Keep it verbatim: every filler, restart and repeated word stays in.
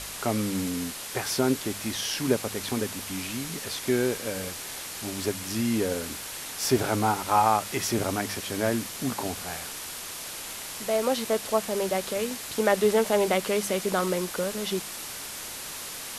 Comme personne qui a été sous la protection de la T P J, est-ce que euh, vous vous êtes dit euh, c'est vraiment rare et c'est vraiment exceptionnel ou le contraire? Ben moi, j'ai fait trois familles d'accueil. Puis ma deuxième famille d'accueil, ça a été dans le même cas. J'ai